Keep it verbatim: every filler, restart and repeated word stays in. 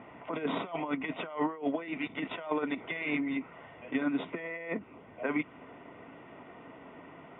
for this summer, get y'all real wavy, get y'all in the game. You, you understand? Every